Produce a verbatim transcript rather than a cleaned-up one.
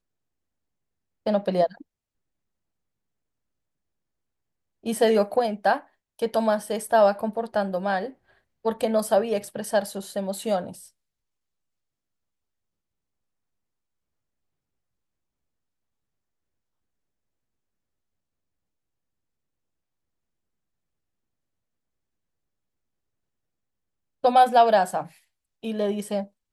que no pelearan. Y se dio cuenta que Tomás se estaba comportando mal porque no sabía expresar sus emociones. Tomás la abraza y le dice,